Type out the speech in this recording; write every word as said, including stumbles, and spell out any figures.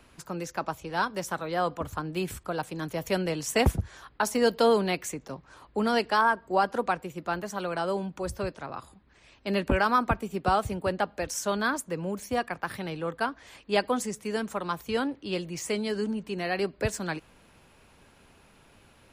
con discapacidad, desarrollado por Fandif con la financiación del S E F, ha sido todo un éxito. Uno de cada cuatro participantes ha logrado un puesto de trabajo. En el programa han participado cincuenta personas de Murcia, Cartagena y Lorca y ha consistido en formación y el diseño de un itinerario personalizado